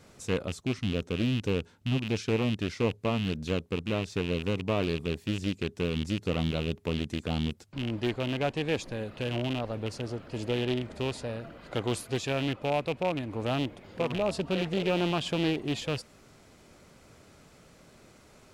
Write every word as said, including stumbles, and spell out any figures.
Se askush nga të rinjtë nuk dëshiron të shoh pamjet gjatë përplasjeve verbale dhe fizike të nxitura nga vetë politikanët. Ndikon negativisht te unë edhe besoj se të çdo i ri këtu se kërkues të dëshirojnë mi pa ato pamjen, ku vend përplasjet politike janë më shumë i shoh